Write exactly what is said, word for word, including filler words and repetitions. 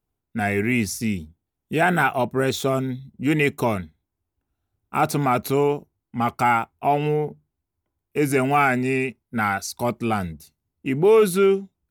na iri isii ya na Operation Unicorn, atụmatụ maka ọnwụ eze nwanyị na Scotland. Igbe ozu